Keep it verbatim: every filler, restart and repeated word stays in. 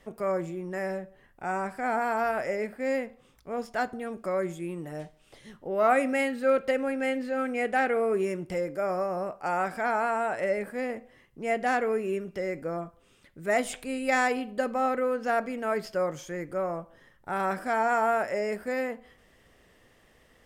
Kozinę, aha, echy, ostatnią kozinę. Oj mężu, ty mój mężu, nie daruj im tego, aha, echy, nie daruj im tego. Weź kija, idź do boru, zabij najstarszego, aha, echy,